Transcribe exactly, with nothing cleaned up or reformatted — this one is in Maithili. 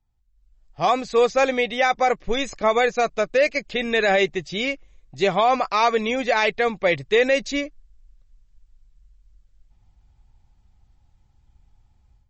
हम सोशल मीडिया पर फूसि खबरिसँ ततेक खिन्न रहैत छी जे हम आब न्यूज आइटम पढ़िते नहि छी।